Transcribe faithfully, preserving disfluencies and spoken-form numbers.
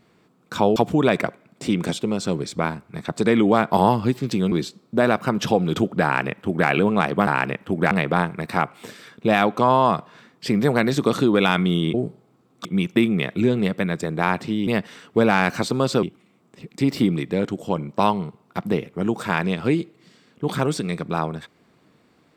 เขาเขาพูดอะไรกับทีม customer service บ้างนะครับจะได้รู้ว่าอ๋อเฮ้ยจริงๆ service ได้รับคำชมหรือถูกด่าเนี่ยถูกด่าเรื่องอะไรบ้างเนี่ยถูกด่าไงบ้างนะครับแล้วก็สิ่งที่สำคัญที่สุดก็คือเวลามีมีติ้งเนี่ยเรื่องนี้เป็น agenda ที่เนี่ยเวลา customer service ที่ทีม leader ทุกคนต้องอัปเดตว่าลูกค้าเนี่ยเฮ้ยลูกค้ารู้สึกไงกับเรานะ